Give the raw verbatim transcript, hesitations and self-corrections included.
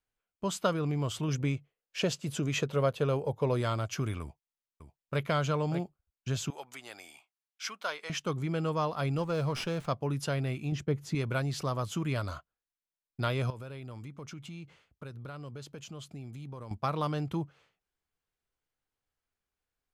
Postavil mimo služby šesticu vyšetrovateľov okolo Jána Čurilu. Prekážalo mu, že sú obvinení. Šutaj Eštok vymenoval aj nového šéfa policajnej inšpekcie Branislava Curiana. Na jeho verejnom vypočutí pred Brano bezpečnostným výborom parlamentu